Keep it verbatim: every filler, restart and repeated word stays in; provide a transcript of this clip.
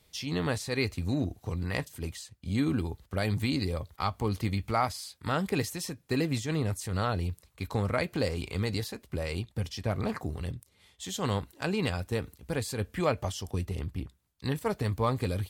cinema e serie tv con Netflix, Hulu, Prime Video, Apple ti vu Plus, ma anche le stesse televisioni nazionali che con Rai Play e Mediaset Play, per citarne alcune, si sono allineate per essere più al passo coi tempi. Nel frattempo anche la